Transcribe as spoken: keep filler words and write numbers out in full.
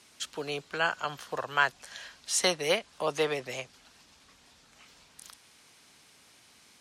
disponible en format C D o D V D.